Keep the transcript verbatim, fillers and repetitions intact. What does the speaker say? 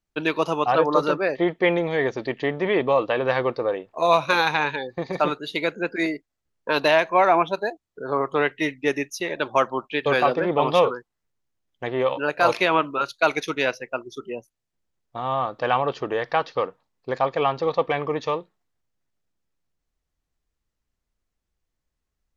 নিয়ে কথাবার্তা আরে বলা তোর তো যাবে? ট্রিট পেন্ডিং হয়ে গেছে, তুই ট্রিট দিবি বল, তাইলে দেখা করতে পারি। ও হ্যাঁ হ্যাঁ হ্যাঁ, তাহলে তো সেক্ষেত্রে তুই আহ, দেখা কর আমার সাথে। তোর তোর ট্রিট দিয়ে দিচ্ছি, এটা ভরপুর ট্রিট তোর হয়ে কালকে যাবে, কি বন্ধ সমস্যা নাই। নাকি অ- না, অফ? কালকে আমার কালকে ছুটি আছে, কালকে ছুটি আছে। হ্যাঁ তাহলে আমারও ছুটি, এক কাজ কর, তাহলে কালকে লাঞ্চে কোথাও প্ল্যান করি চল।